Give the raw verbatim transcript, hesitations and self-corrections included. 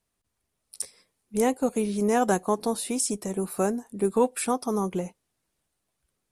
Bien qu'originaire d'un canton suisse italophone, le groupe chante en anglais.